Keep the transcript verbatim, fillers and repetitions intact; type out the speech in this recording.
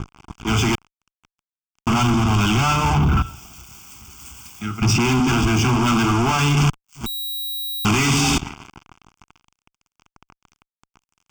señor secretario Álvaro Delgado, el presidente de la Asociación Rural del Uruguay,